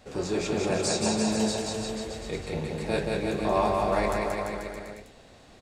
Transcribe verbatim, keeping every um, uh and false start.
Position that's it can cut you off right